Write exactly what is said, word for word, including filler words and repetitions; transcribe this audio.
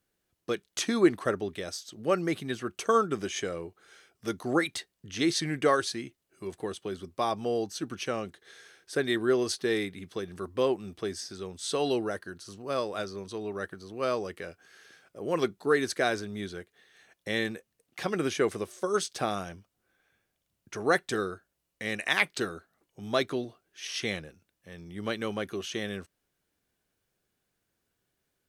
but two incredible guests, one making his return to the show, the great Jason Udarsi, who of course plays with Bob Mould, Superchunk, Sunday Real Estate. He played in Verboten, plays his own solo records as well, as his own solo records as well, like a, a one of the greatest guys in music. And coming to the show for the first time, director and actor Michael Shannon. And you might know Michael Shannon